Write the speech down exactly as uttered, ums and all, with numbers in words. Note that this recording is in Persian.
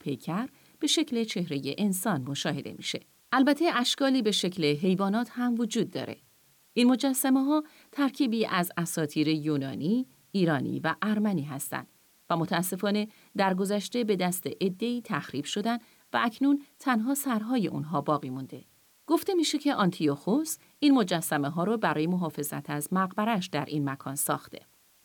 پیکر به شکل چهره انسان مشاهده میشه. البته اشکالی به شکل حیوانات هم وجود داره. این مجسمه ها ترکیبی از اساطیر یونانی، ایرانی و ارمنی هستند و متاسفانه در گذشته به دست عده‌ای تخریب شدن و اکنون تنها سرهای اونها باقی مونده. گفته میشه که آنتیوخوس این مجسمه ها رو برای محافظت از مقبرش در این مکان ساخته.